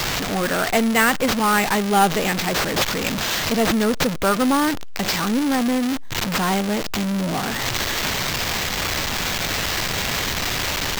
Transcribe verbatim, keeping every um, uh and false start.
in order, and that is why I love the anti-frizz cream. It has notes of bergamot, Italian lemon, violet, and more.